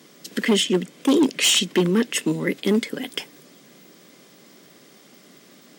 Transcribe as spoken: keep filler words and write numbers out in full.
because you'd think she'd be much more into it.